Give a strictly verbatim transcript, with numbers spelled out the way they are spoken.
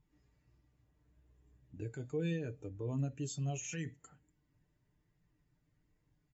Да какое это? Была написана ошибка.